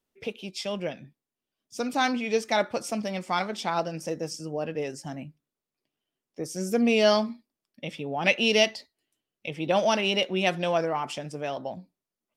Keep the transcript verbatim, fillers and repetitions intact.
picky children. Sometimes you just got to put something in front of a child and say, this is what it is, honey. This is the meal. If you want to eat it, if you don't want to eat it, we have no other options available.